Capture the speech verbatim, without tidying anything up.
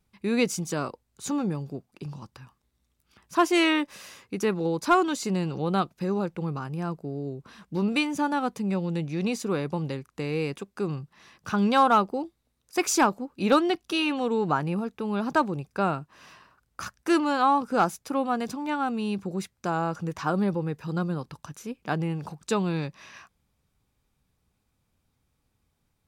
이게 진짜 숨은 명곡인 것 같아요. 사실 이제 뭐 차은우 씨는 워낙 배우 활동을 많이 하고 문빈 사나 같은 경우는 유닛으로 앨범 낼 때 조금 강렬하고 섹시하고 이런 느낌으로 많이 활동을 하다 보니까 가끔은 어, 그 아스트로만의 청량함이 보고 싶다. 근데 다음 앨범에 변하면 어떡하지? 라는 걱정을